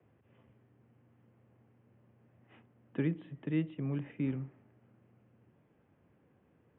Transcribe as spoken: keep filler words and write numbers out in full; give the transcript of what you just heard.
тридцать третий мультфильм